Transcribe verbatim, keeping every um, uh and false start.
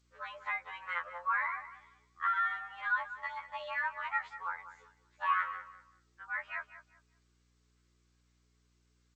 Please start doing that more. Um, you know, it's the, the year of winter sports. Yeah. So we're here.